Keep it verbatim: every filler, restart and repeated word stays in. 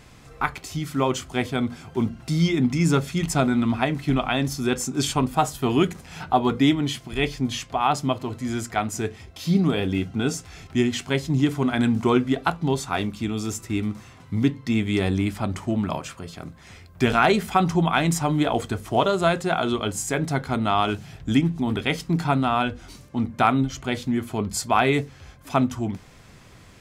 Aktivlautsprechern und die in dieser Vielzahl in einem Heimkino einzusetzen, ist schon fast verrückt, aber dementsprechend Spaß macht auch dieses ganze Kinoerlebnis. Wir sprechen hier von einem Dolby Atmos Heimkinosystem mit D W L E Phantom-Lautsprechern. Drei Phantom eins haben wir auf der Vorderseite, also als Center-Kanal, linken und rechten Kanal, und dann sprechen wir von zwei Phantom